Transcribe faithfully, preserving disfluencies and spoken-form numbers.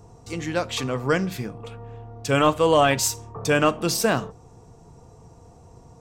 introduction of Renfield. Turn off the lights, turn up the sound.